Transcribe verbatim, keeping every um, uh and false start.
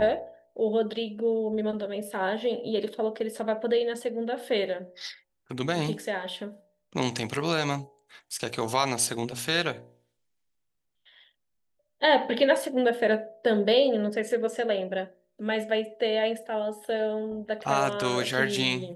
O Rodrigo me mandou mensagem e ele falou que ele só vai poder ir na segunda-feira. Tudo O que que bem, você acha? não tem problema. Você quer que eu vá na segunda-feira? É, porque na segunda-feira também, não sei se você lembra, mas vai ter a instalação Ah, do daquela, jardim. aquele